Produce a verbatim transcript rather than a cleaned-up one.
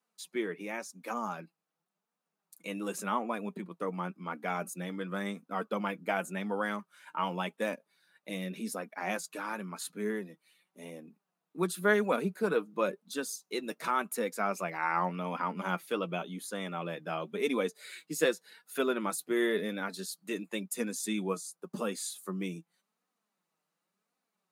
spirit. He asked God. And listen, I don't like when people throw my, my God's name in vain or throw my God's name around. I don't like that. And he's like, I asked God in my spirit, and, and which very well he could have, but just in the context, I was like, I don't know. I don't know how I feel about you saying all that, dog. But anyways, he says, feel it in my spirit. And I just didn't think Tennessee was the place for me.